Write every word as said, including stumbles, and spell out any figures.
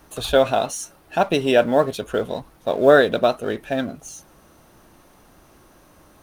to show house, happy he had mortgage approval, but worried about the repayments.